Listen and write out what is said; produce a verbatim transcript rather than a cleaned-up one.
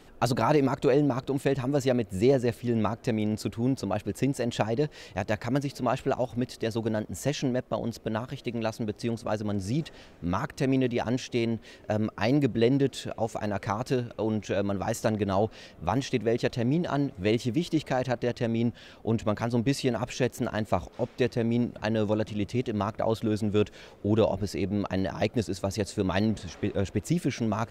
Also gerade im aktuellen Marktumfeld haben wir es ja mit sehr, sehr vielen Marktterminen zu tun, zum Beispiel Zinsentscheide. Ja, da kann man sich zum Beispiel auch mit der sogenannten Session Map bei uns benachrichtigen lassen, beziehungsweise man sieht Markttermine, die anstehen, ähm, eingeblendet auf einer Karte und äh, man weiß dann genau, wann steht welcher Termin an, welche Wichtigkeit hat der Termin und man kann so ein bisschen abschätzen einfach, ob der Termin eine Volatilität im Markt auslösen wird oder ob es eben ein Ereignis ist, was jetzt für meinen spe- äh, spezifischen Markt